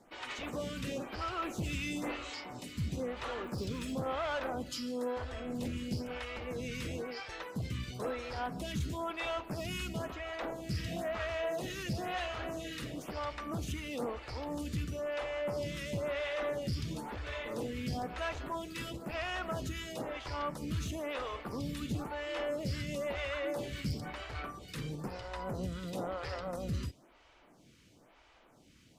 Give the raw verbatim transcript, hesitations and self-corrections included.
জীবনের খুশি দেবো তোমার চোখে ওই আকাশ মনে প্রেম আছে স্বপ্ন সেও খুঁজবে ওই আকাশ মনে প্রেম আছে স্বপ্ন সেও খুঁজবে